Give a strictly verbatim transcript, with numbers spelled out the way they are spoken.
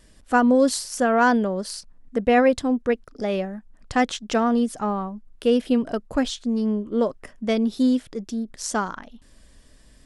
Vamos Serranos, the baritone bricklayer, touched Johnny's arm, gave him a questioning look, then heaved a deep sigh.